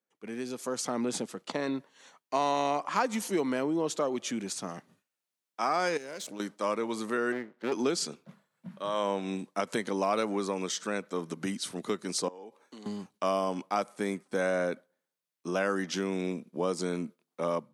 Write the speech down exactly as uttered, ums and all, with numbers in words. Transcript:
but it is a first-time listen for Ken. Uh, how'd you feel, man? We're going to start with you this time. I actually thought it was a very good listen. Um, I think a lot of it was on the strength of the beats from Cooking Soul. Mm-hmm. Um, I think that Larry June wasn't uh,